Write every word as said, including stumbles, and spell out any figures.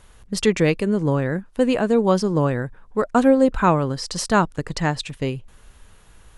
Mister Drake and the lawyer, for the other was a lawyer, were utterly powerless to stop the catastrophe.